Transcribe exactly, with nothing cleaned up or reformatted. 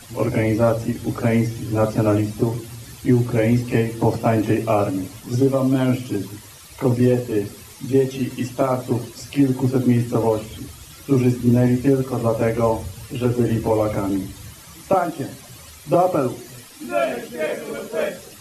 organizacji ukraińskich nacjonalistów i ukraińskiej powstańczej armii. Wzywam mężczyzn, kobiety, dzieci i starców z kilkuset miejscowości, którzy zginęli tylko dlatego, że byli Polakami. Wstańcie! Do apelu!